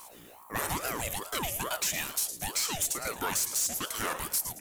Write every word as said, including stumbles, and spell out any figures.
Rather leave an empty chance, but choose to embrace specific habits that